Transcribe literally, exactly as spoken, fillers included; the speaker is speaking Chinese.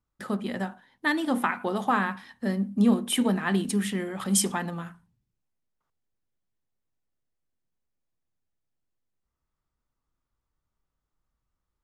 特别的。那那个法国的话，嗯、你有去过哪里就是很喜欢的吗？